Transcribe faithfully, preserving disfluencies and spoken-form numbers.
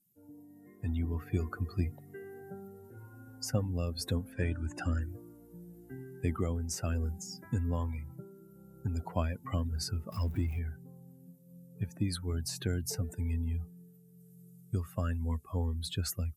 and you will feel complete. Some loves don't fade with time. They grow in silence, in longing, in the quiet promise of I'll be here. If these words stirred something in you, you'll find more poems just like